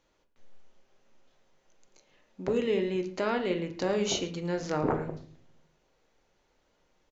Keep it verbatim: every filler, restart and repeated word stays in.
были ли тали летающие динозавры